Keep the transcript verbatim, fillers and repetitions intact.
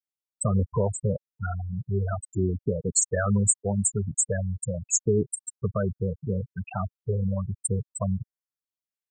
from the profit. Um, we have to get external sponsors, external states to provide the, the, the capital in order to fund